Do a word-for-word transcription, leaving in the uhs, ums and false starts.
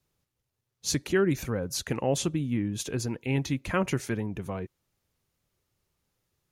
Security threads can also be used as an anti-counterfeiting device.